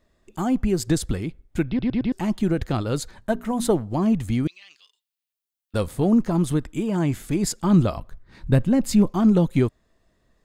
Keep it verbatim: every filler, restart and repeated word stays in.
I P S display produces accurate colors across a wide viewing angle. The phone comes with A I Face Unlock that lets you unlock your